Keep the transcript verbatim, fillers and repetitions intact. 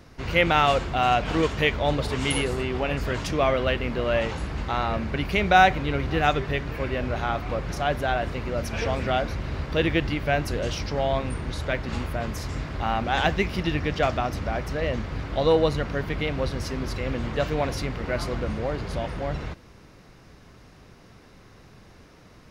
He came out, uh, threw a pick almost immediately, went in for a two-hour lightning delay. Um, but he came back, and you know he did have a pick before the end of the half. But besides that, I think he led some strong drives, played a good defense, a, a strong, respected defense. Um, I, I think he did a good job bouncing back today. And although it wasn't a perfect game, wasn't a seamless game, and you definitely want to see him progress a little bit more as a sophomore.